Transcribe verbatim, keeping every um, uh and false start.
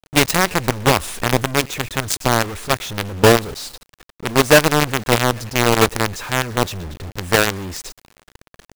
The attack had been rough and of a nature to inspire reflection in the boldest. It was evident that they had to deal with an entire regiment, at the very least.